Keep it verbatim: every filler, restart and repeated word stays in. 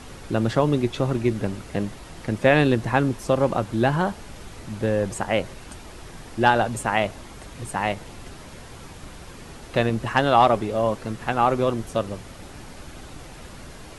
لما شاومينج اتشهر جدا كان كان فعلا الامتحان متسرب قبلها ب... بساعات. لا لا بساعات بساعات. كان امتحان العربي اه كان امتحان العربي هو اللي متسرب.